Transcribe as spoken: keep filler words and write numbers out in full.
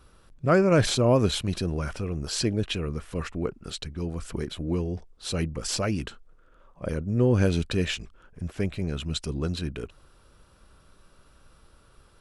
Now that I saw the Smeaton letter and the signature of the first witness to Gilverthwaite's will side by side, I had no hesitation in thinking as Mister Lindsay did.